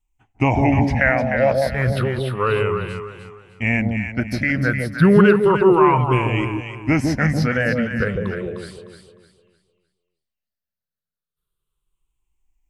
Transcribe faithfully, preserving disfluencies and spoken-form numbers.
the hometown Los Angeles Rams, and the team that's doing it for Harambe, the Cincinnati Bengals.